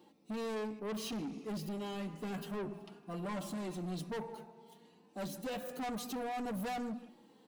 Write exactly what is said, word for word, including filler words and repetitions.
he or she is denied that hope. Allah says in His book, as death comes to one of them,